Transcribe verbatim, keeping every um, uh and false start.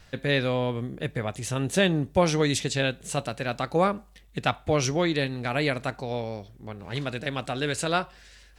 epe edo epe bat izan zen, Postboy disketxetzat ateratakoa, eta Postboyren garai hartako, bueno, hainbat eta hainbat talde bezala,